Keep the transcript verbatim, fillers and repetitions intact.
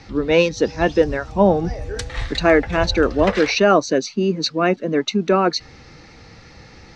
The remains that had been their home. Retired pastor Walter Schell says he, his wife, and their two dogs